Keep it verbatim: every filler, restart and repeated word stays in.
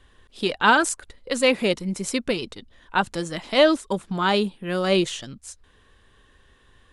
he asked, as I had anticipated, after the health of my relations.